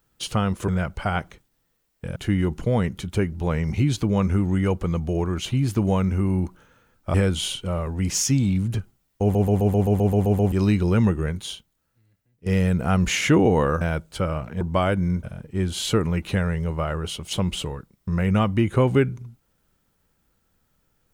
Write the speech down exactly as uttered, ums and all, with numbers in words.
It's time for that pack, uh, to your point, to take blame. He's the one who reopened the borders. He's the one who uh, has uh, received illegal immigrants. And I'm sure that uh, Biden uh, is certainly carrying a virus of some sort. It may not be COVID.